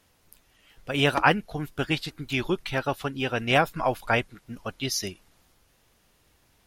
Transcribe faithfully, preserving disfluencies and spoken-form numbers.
Bei ihrer Ankunft berichteten die Rückkehrer von ihrer nervenaufreibenden Odyssee.